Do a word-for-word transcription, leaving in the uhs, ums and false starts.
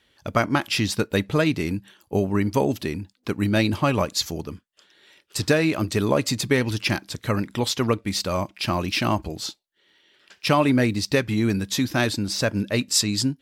about matches that they played in or were involved in that remain highlights for them. Today I'm delighted to be able to chat to current Gloucester Rugby star Charlie Sharples. Charlie made his debut in the two thousand seven eight season